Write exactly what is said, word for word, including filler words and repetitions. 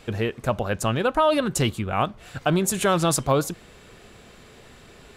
Good hit, a couple hits on you. They're probably gonna take you out. I mean, Citron's not supposed to